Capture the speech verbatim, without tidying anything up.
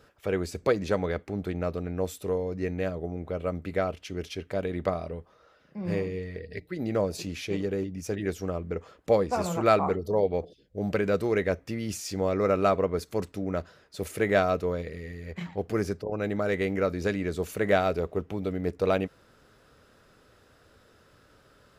fare questo. E poi diciamo che appunto è innato nel nostro D N A comunque arrampicarci per cercare riparo. Mm. E, e quindi no, sì, Sì, sì. sceglierei di salire su un albero. Poi se Sono sull'albero d'accordo. trovo un predatore cattivissimo, allora là proprio è sfortuna, so fregato. E... Oppure se trovo un animale che è in grado di salire, so fregato e a quel punto mi metto l'anima